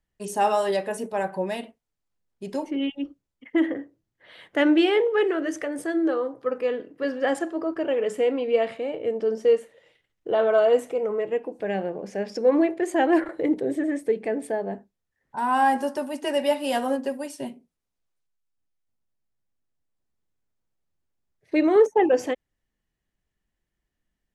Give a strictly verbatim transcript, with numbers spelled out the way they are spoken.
Y sábado ya casi para comer. ¿Y tú? Sí. También, bueno, descansando, porque el- pues hace poco que regresé de mi viaje, entonces la verdad es que no me he recuperado, o sea, estuvo muy pesado, entonces estoy cansada. Ah, entonces te fuiste de viaje. ¿Y a dónde te fuiste? Fuimos a Los Ángeles.